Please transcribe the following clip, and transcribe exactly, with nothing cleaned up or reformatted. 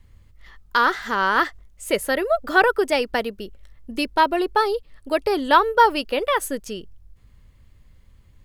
ଆଃ! ଶେଷରେ ମୁଁ ଘରକୁ ଯାଇପାରିବି । ଦୀପାବଳି ପାଇଁ ଗୋଟେ ଲମ୍ବା ୱିକେଣ୍ଡ୍ ଆସୁଛି ।